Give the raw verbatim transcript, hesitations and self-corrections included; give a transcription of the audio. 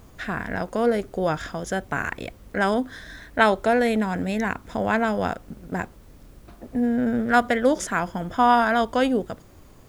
ค่ะเราก็เลยกลัวเขาจะตายอะแล้วเราก็เลยนอนไม่หลับเพราะว่าเราอะแบบเราเป็นลูกสาวของพ่อเราก็อยู่กับ